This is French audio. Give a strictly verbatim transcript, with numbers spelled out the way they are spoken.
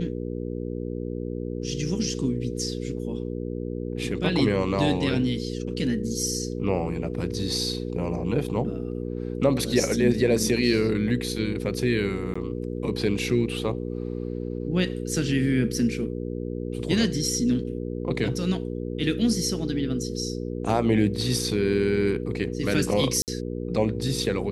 J'ai dû voir jusqu'au huit, je crois. Je sais pas, pas combien il y en a. Les deux derniers. Je crois qu'il y en a dix. Non, il y en a pas dix. Il y en a neuf, non bah, Non, parce bah, qu'il y, y, y a la série euh, Luxe, enfin euh, tu sais, euh, Hobbs and Shaw, tout ça. Ouais, ça j'ai vu Hobbs and Shaw. Il y en a dix sinon. Ok. Attends, non. Et le onze il sort en deux mille vingt-six. Ah, mais le dix. Euh... Ok. C'est bah, Fast dans... X. Dans le dix, il y a le